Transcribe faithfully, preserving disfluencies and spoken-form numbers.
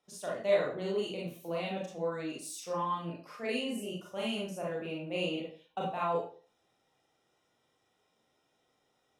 start there, really inflammatory, strong, crazy claims that are being made about